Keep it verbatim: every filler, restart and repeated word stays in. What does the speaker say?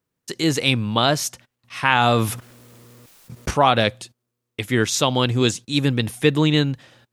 is a must-have product if you're someone who has even been fiddling in